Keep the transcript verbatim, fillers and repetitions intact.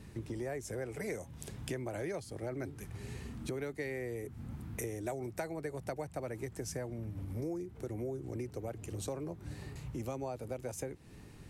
Tranquilidad y se ve el río, que es maravilloso realmente. Yo creo que eh, la voluntad como tengo está puesta para que este sea un muy, pero muy bonito parque Los Hornos, y vamos a tratar de hacer